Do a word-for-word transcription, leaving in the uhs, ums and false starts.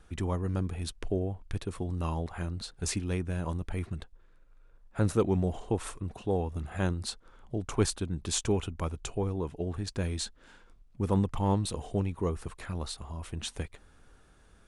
Do I remember his poor, pitiful, gnarled hands as he lay there on the pavement, hands that were more hoof and claw than hands, all twisted and distorted by the toil of all his days, with on the palms a horny growth of callus a half inch thick.